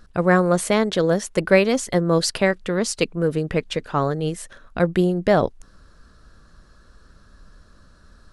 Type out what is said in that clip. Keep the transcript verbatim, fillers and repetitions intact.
Around Los Angeles, the greatest and most characteristic moving picture colonies are being built.